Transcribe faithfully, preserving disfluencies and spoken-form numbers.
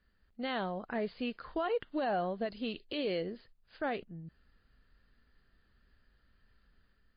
Now I see quite well that he is frightened.